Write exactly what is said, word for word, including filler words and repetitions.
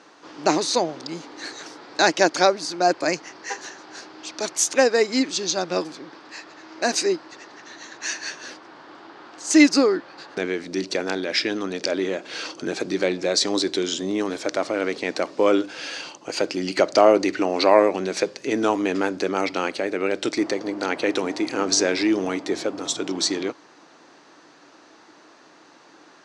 dans son lit à quatre heures du matin. Je suis partie travailler et je n'ai jamais revu ma fille. C'est dur. On avait vidé le canal de la Chine, on est allé, on a fait des validations aux États-Unis, on a fait affaire avec Interpol, on a fait l'hélicoptère, des plongeurs, on a fait énormément de démarches d'enquête. À peu près toutes les techniques d'enquête ont été envisagées ou ont été faites dans ce dossier-là.